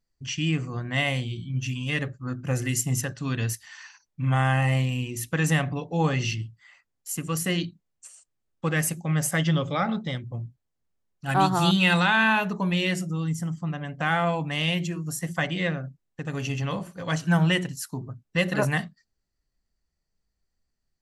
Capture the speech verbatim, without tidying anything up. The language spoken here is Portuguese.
incentivo, né, em dinheiro para as licenciaturas. Mas, por exemplo, hoje, se você pudesse começar de novo lá no tempo, a Aham. amiguinha lá do começo do ensino fundamental, médio, você faria pedagogia de novo? Eu acho, não, letra, desculpa. Letras, né?